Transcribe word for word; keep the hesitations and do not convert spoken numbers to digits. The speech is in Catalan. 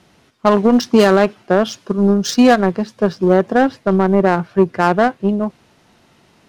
Alguns dialectes pronuncien aquestes lletres de manera africada i no.